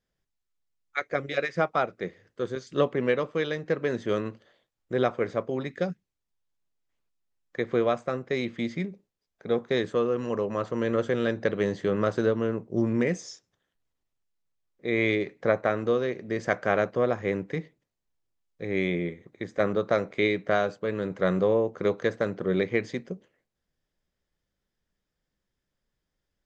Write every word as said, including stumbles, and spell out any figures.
a cambiar esa parte. Entonces, lo primero fue la intervención de la fuerza pública, que fue bastante difícil. Creo que eso demoró más o menos en la intervención más de un un mes, eh, tratando de, de sacar a toda la gente, eh, estando tanquetas, bueno, entrando, creo que hasta entró el ejército.